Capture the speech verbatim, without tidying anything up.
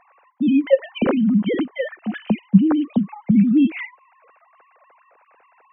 Il est actuellement directeur sportif d'une équipe de Lille.